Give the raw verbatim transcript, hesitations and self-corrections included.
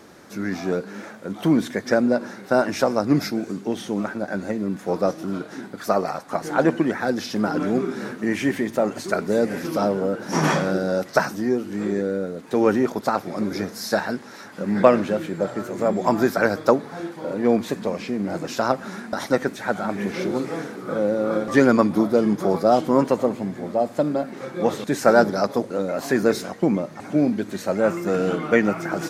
زوج تونس ككامله، فان شاء الله نمشوا الاوسو ونحن انهينا المفاوضات القطاع الخاص. على كل حال الاجتماع اليوم يجي في اطار الاستعداد وفي اطار التحضير للتواريخ، وتعرفوا انه جهه الساحل مبرمجه في بقيه اضراب وامضيت عليها التو يوم ستة وعشرين من هذا الشهر. احنا كاتحاد عام الشغل جينا ممدوده المفاوضات وننتظر في المفاوضات. تم وصل اتصالات على السيد رئيس الحكومه، تقوم باتصالات بين اتحاد